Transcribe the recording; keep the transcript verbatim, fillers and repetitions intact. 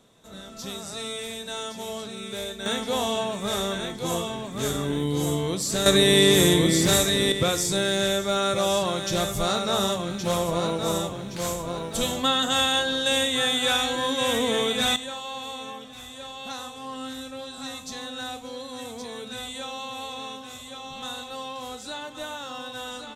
چیزی نمونده نگاهم کن یه روز سری بسه برا کفنم بابا تو محله یهودی همون روزی که نبودی منو زدنم